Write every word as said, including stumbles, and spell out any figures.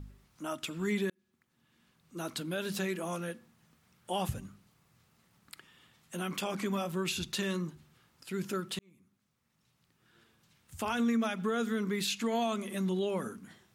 not to read it, not to meditate on it often. And I'm talking about verses ten through thirteen. Finally, my brethren, be strong in the Lord